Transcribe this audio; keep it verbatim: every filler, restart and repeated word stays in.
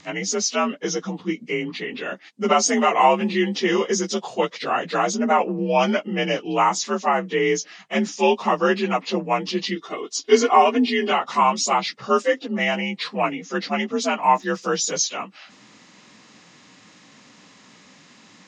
any system is a complete game changer. The best thing about Olive and June too is it's a quick dry. It dries in about one minute, lasts for five days, and full coverage in up to one to two coats. Visit oliveandjune.com slash perfectmanny20 for twenty percent off your first system.